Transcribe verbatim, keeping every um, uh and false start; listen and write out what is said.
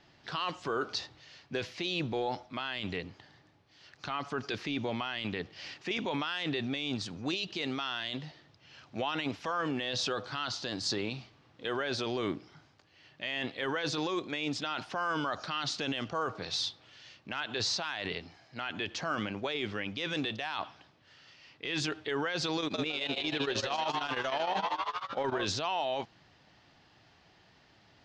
Comfort the feeble-minded. Comfort the feeble-minded. Feeble-minded means weak in mind, wanting firmness or constancy, irresolute. And irresolute means not firm or constant in purpose, not decided, not determined, wavering, given to doubt. Is irresolute men either resolved not at all or resolved